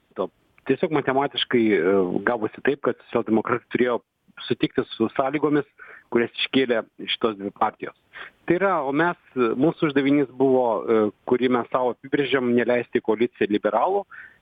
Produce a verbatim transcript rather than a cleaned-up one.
to tiesiog matematiškai gavosi taip, kad socialdemokratai turėjo sutikti su sąlygomis, kurias iškėlė šitos dvi partijos. Tai yra, o mes, mūsų uždavinys buvo, kurį mes savo apibrėžėm, neleisti koaliciją liberalų,